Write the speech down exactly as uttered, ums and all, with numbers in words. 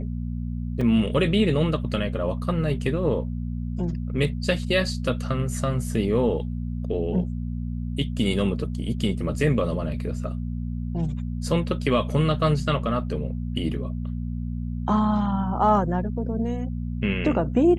でももう俺ビール飲んだことないからわかんないけど、うん。めっちゃ冷やした炭酸水を、こう、うん。一気に飲むとき、一気にって、まあ全部は飲まないけどさ、うん。その時はこんな感じなのかなって思う、ビールは。ああ、ああ、なるほどね。うん。というか、ビール